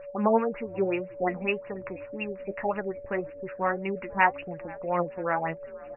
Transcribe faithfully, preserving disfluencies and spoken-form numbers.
A moment of joy then hastened to seize the coveted place before a new detachment of Gorns arrived.